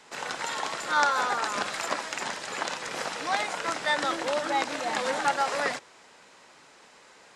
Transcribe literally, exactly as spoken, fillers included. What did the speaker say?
물 쏠 때는 오래 돌하다 오래